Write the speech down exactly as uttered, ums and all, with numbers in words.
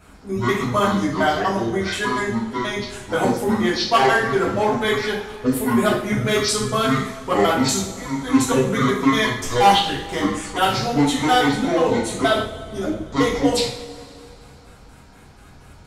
Big money, man. I'm gonna bring shit in things that hopefully inspire, get a motivation, hopefully help you make some money. But uh, this is it's gonna be fantastic, Ken. And I just want you guys to know that you gotta, you know, take most